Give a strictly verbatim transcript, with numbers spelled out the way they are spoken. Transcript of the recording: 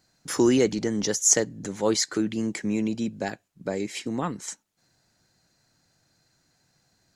Hopefully I didn't just set the voice coding community back by a few months.